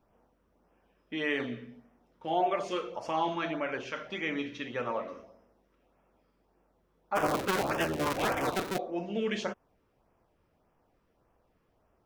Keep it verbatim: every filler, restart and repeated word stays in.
ഈ കോൺഗ്രസ് അസാമാന്യമായിട്ട് ശക്തി കൈവരിച്ചിരിക്കുക എന്നാണ് പറഞ്ഞത്. ഒന്നുകൂടി